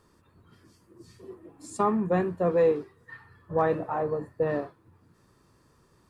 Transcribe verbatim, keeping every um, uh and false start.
Some went away while I was there.